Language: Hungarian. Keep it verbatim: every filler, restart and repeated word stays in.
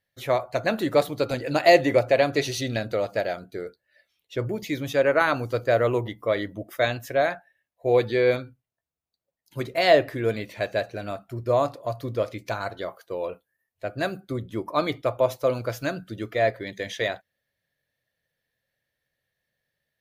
hogyha, tehát nem tudjuk azt mutatni, hogy na eddig a teremtés, és innentől a teremtő. És a buddhizmus erre rámutat erre a logikai bukfencre, hogy, hogy elkülöníthetetlen a tudat a tudati tárgyaktól. Tehát nem tudjuk, amit tapasztalunk, azt nem tudjuk elkülöníteni saját